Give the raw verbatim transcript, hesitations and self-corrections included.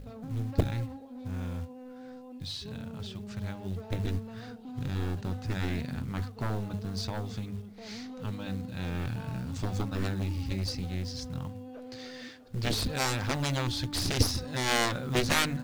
noemde hij. Uh, dus uh, als je ook voor hem wil bidden, uh, dat hij uh, mag komen met een zalving. Amen. Uh, vol van de Heilige Geest in Jezus' naam. Dus uh, handeling of succes. Uh, we zijn